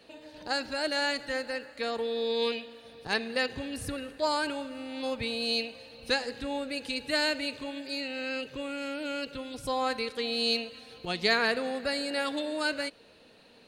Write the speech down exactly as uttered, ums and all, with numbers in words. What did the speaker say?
أفلا تذكرون أم لكم سلطان مبين فأتوا بكتابكم إن كنتم صادقين وجعلوا بينه وبين